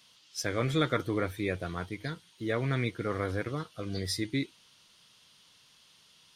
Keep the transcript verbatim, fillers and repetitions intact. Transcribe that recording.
Segons la cartografia temàtica, hi ha una microreserva al municipi.